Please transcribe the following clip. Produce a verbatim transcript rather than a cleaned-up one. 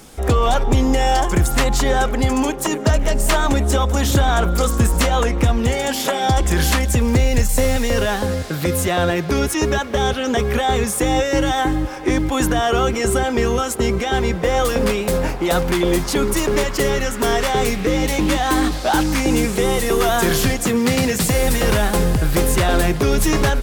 От меня при встрече обниму тебя, как самый теплый шар. Просто сделай ко мне шаг, держите меня семеро, ведь я найду тебя даже на краю севера. И пусть дороги замело снегами белыми, я прилечу к тебе через моря и берега. А ты не верила, держите меня семеро, ведь я найду тебя